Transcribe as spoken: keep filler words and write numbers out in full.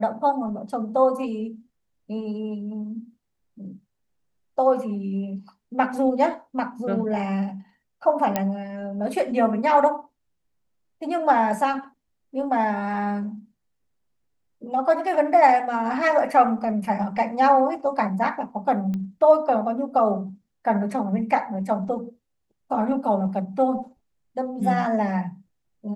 động không, còn vợ chồng tôi thì, thì tôi thì mặc dù nhá, mặc dù Vâng. là không phải là nói chuyện nhiều với nhau đâu, thế nhưng mà sao, nhưng mà nó có những cái vấn đề mà hai vợ chồng cần phải ở cạnh nhau ấy, tôi cảm giác là có cần, tôi cần có nhu cầu cần vợ chồng ở bên cạnh, vợ chồng tôi có nhu cầu là cần tôi, đâm Ừ. ra là